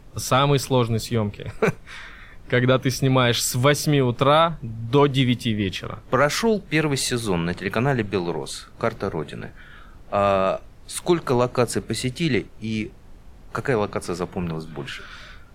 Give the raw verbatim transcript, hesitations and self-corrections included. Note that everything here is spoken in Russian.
самой сложной съемки. Когда ты снимаешь с восьми утра до девяти вечера. Прошел первый сезон на телеканале «Белрос», «Карта Родины». А сколько локаций посетили и какая локация запомнилась больше?